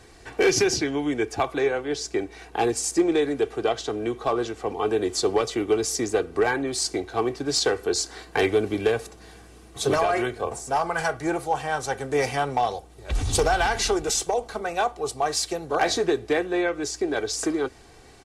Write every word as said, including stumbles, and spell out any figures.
It's just removing the top layer of your skin, and it's stimulating the production of new collagen from underneath. So what you're going to see is that brand new skin coming to the surface, and you're going to be left so without now I, wrinkles. Now I'm going to have beautiful hands. I can be a hand model. Yes. So that actually, the smoke coming up was my skin burning. Actually, the dead layer of the skin that is sitting on